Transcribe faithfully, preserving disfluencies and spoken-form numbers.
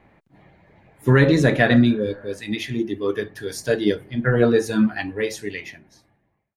Furedi's academic work was initially devoted to a study of imperialism and race relations.